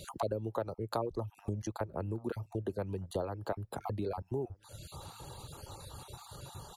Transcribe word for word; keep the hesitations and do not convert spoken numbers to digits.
Kepadamu karena Engkau telah menunjukkan anugerah-Mu dengan menjalankan keadilan-Mu.